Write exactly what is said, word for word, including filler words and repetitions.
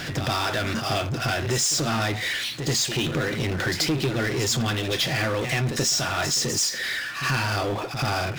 at the bottom of uh, this slide. This paper in particular is one in which Arrow emphasizes how uh,